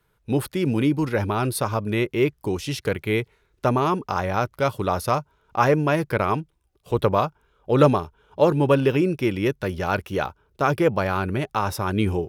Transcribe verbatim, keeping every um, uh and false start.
मुफ्ती मुनीबुर रहमान साहब ने एक कोशिश करके तमाम आयात का खुलासा अइम्मा-ए कराम, खुतबा, उलमा और मुबल्लिगीन के लिए तैयार किया ताकि बयान में आसानी हो।